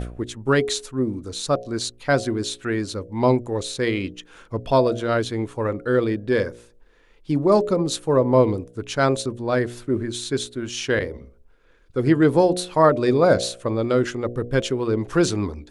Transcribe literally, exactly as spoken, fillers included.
which breaks through the subtlest casuistries of monk or sage apologizing for an early death. He welcomes for a moment the chance of life through his sister's shame, though he revolts hardly less from the notion of perpetual imprisonment